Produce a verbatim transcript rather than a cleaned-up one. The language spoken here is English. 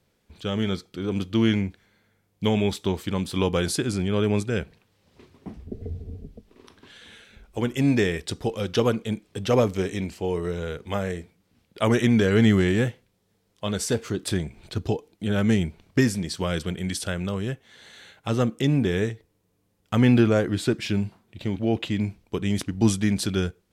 Do you know what I mean? I was, I'm just doing normal stuff, you know, I'm just a law-abiding citizen, you know, the ones there. I went in there to put a job in, a job advert in for uh, my... I went in there anyway, yeah? On a separate thing to put, you know what I mean? Business-wise, went in this time now, yeah? As I'm in there, I'm in the, like, reception. You can walk in, but then you need to be buzzed into the